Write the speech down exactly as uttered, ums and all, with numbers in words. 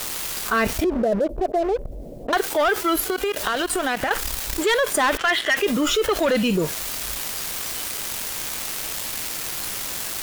আর্থিক ব্যবস্থাপনা আর কর প্রস্তুতির আলোচনাটা যেন চারপাশটাকে দূষিত করে দিল।